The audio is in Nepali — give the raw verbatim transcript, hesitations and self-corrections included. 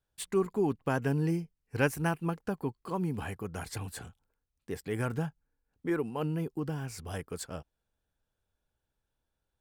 स्टोरको उत्पादनले रचनात्मकताको कमी भएको दर्शाउँछ, त्यसले गर्दा मेरो मन नै उदास भएको छ।